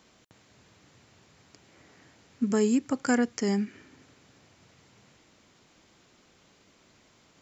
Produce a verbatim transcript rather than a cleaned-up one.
бои по карате